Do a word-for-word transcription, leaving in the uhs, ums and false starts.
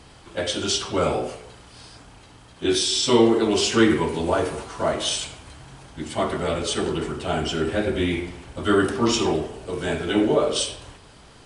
Exodus twelve is so illustrative of the life of Christ. We've talked about it several different times there. It had to be a very personal event, and it was.